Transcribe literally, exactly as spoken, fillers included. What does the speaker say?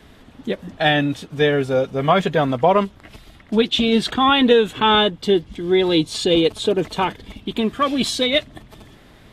Yep. And there's a, the motor down the bottom, which is kind of hard to really see. It's sort of tucked. You can probably see it